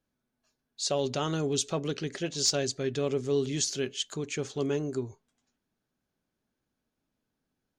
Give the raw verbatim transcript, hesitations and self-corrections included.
Saldana was publicly criticized by Dorival Justrich, coach of Flamengo.